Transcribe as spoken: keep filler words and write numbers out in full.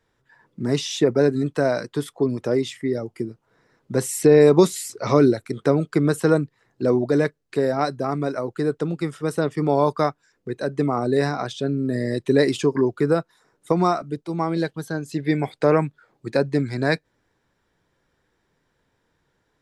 مش بلد ان انت تسكن وتعيش فيها وكده. بس بص هقول لك، انت ممكن مثلا لو جالك عقد عمل او كده، انت ممكن في مثلا في مواقع بتقدم عليها عشان تلاقي شغل وكده، فما بتقوم عامل لك مثلا سي في محترم وتقدم هناك.